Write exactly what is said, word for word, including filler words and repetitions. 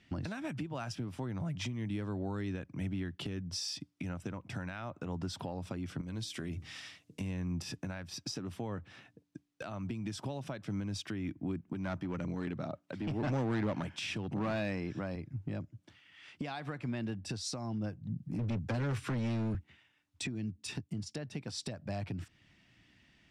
And I've had people ask me before, you know, like, Junior, do you ever worry that maybe your kids, you know, if they don't turn out, it'll disqualify you from ministry? And and I've said before, um, being disqualified from ministry would, would not be what I'm worried about. I'd be yeah. more worried about my children. Right, right. Yep. Yeah, I've recommended to some that it'd be better for you to in- instead take a step back and